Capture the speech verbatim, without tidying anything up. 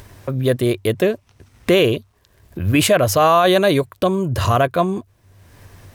ज्ञातव्यते यत् ते विषरसायनयुक्तं धारकम्